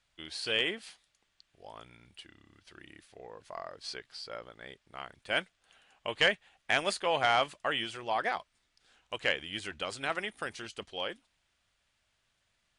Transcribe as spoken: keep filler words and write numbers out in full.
save. One, two, three, four, five, six, seven, eight, nine, ten. Okay, and let's go have our user log out. Okay, the user doesn't have any printers deployed.